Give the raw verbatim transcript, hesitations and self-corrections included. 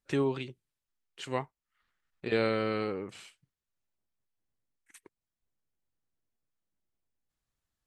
théorie, tu vois. Et euh,